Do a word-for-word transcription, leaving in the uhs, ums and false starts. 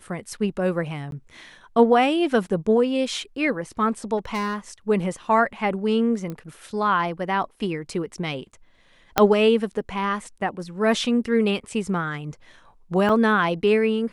different sweep over him. A wave of the boyish, irresponsible past when his heart had wings and could fly without fear to its mate. A wave of the past that was rushing through Nancy's mind, well nigh burying